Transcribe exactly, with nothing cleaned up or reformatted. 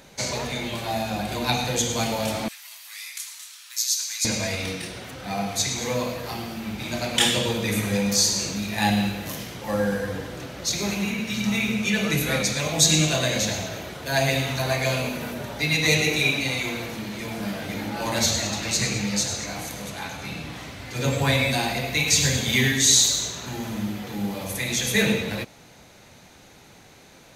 Yung mga yung actors gumagawa ng sabay, uh, siguro ang pinaka-notable difference ni Anne, or siguro hindi, hindi, hindi lang difference, pero kung sino talaga siya. Dahil talagang dinidedicate niya yung, yung, yung oras niya, yung sarili niya sa craft of acting. To the point na it takes her years to, to uh, finish a film.